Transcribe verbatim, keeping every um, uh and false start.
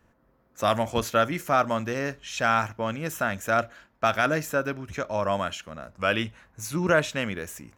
سروان خسروی فرمانده شهربانی سنگسر بغلش زده بود که آرامش کند، ولی زورش نمی رسید.